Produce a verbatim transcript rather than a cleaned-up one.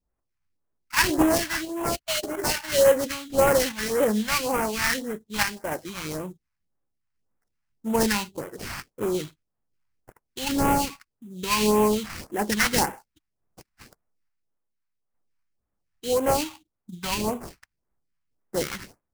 Ay, Dios mío, Dios mío, flores, no, vamos a ver plantas, tío. Bueno, pues, eh, uno, dos, la tenés ya. Uno, dos, tres.